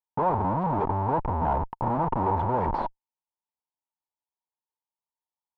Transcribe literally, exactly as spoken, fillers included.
Rose immediately recognized Pinocchio's voice.